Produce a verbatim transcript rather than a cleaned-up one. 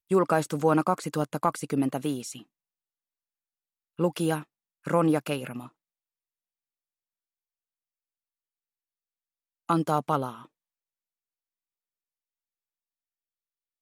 julkaistu vuonna kaksituhattakaksikymmentäviisi. Lukija Ronja Keiramo. Antaa palaa.